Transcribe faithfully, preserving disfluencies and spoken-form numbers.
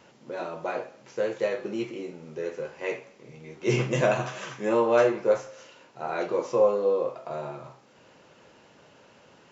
ya but sometimes I believe in there's a hack in the game ya you know why because uh I got saw uh